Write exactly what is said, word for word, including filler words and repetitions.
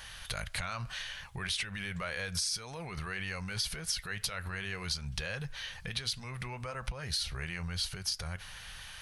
dot com. We're distributed by Ed Silla with Radio Misfits. Great Talk Radio isn't dead. It just moved to a better place. Radio Misfits dot com.